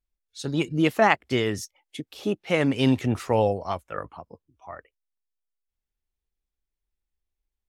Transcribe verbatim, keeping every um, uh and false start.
So the, the effect is to keep him in control of the Republican Party.